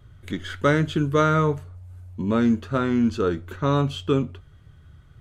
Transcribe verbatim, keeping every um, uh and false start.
expansion valve maintains a constant